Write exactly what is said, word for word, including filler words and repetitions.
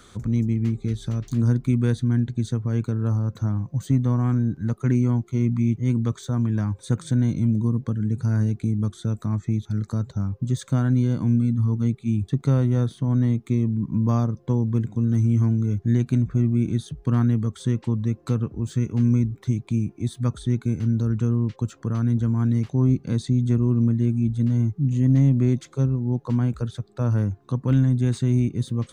अपनी बीवी के साथ घर की बेसमेंट की सफाई कर रहा था। उसी दौरान लकड़ियों के बीच एक बक्सा मिला। शख्स ने इमगुर पर लिखा है कि बक्सा काफी हल्का था, जिस कारण यह उम्मीद हो गई कि सिक्का या सोने के बार तो बिल्कुल नहीं होंगे, लेकिन फिर भी इस पुराने बक्से को देखकर उसे उम्मीद थी कि इस बक्से के अंदर जरूर कुछ पुराने जमाने कोई ऐसी जरूर मिलेगी जिन्हें जिन्हें बेचकर वो कमाई कर सकता है। कपल ने जैसे ही इस बक्से